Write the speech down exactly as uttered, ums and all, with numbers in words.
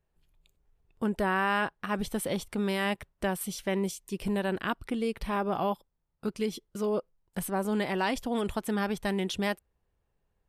Und da habe ich das echt gemerkt, dass ich, wenn ich die Kinder dann abgelegt habe, auch wirklich so, es war so eine Erleichterung und trotzdem habe ich dann den Schmerz